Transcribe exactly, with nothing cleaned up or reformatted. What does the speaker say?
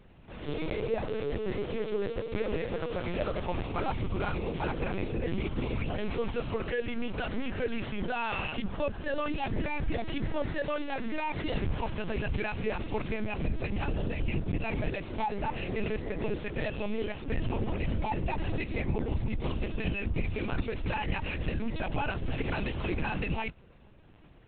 eso de septiembre, pero primero que comes para suturar, para que la mente del mismo. Entonces, ¿por qué limitas mi felicidad? K-pop, te doy las gracias, K-pop, te doy las gracias. K-pop, te doy las gracias porque me has enseñado de que cuidarme la espalda, el respeto del secreto, mi respeto no le falta. Dejemos los mitos de tener que quemar pestaña, se lucha para ser grande, soy grande, no hay